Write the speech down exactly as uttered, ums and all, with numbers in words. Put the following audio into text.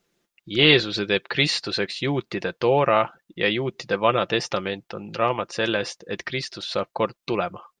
Jeesuse teeb Kristuseks juutide Toora ja juutide Vana Testament on raamat sellest, et Kristus saab kord tulema.